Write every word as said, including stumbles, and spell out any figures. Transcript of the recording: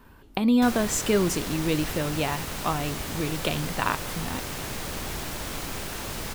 Any other skills that you really feel, yeah, I really gained that from that?